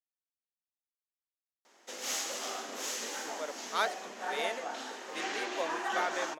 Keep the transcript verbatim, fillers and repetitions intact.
superfast train Delhi पहुँचबा में